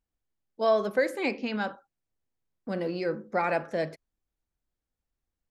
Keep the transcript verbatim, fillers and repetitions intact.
Well, the first thing that came up when you brought up the